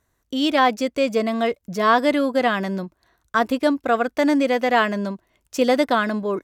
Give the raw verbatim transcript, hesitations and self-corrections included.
ഈ രാജ്യത്തെ ജനങ്ങൾ ജാഗരൂകരാണെന്നും അധികം പ്രവർത്തനനിരതരാണെന്നും ചിലത് കാണുമ്പോൾ